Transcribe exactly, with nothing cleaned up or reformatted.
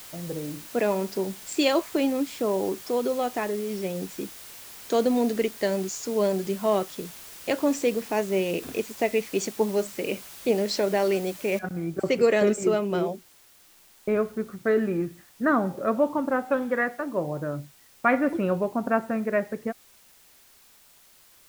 Lembrei. Pronto. Se eu fui num show todo lotado de gente, todo mundo gritando, suando de rock, eu consigo fazer esse sacrifício por você. E no show da Lineker, Amiga, segurando sua mão. Eu fico feliz. Não, eu vou comprar seu ingresso agora. Faz assim, eu vou comprar seu ingresso aqui